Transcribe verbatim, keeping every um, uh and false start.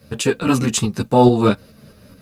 вече различните полове.